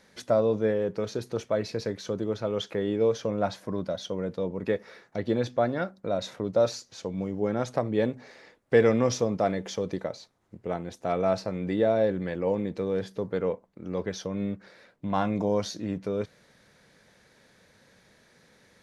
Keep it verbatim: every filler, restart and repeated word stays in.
gustado de todos estos países exóticos a los que he ido son las frutas, sobre todo, porque aquí en España las frutas son muy buenas también, pero no son tan exóticas. En plan, está la sandía, el melón y todo esto, pero lo que son mangos y todo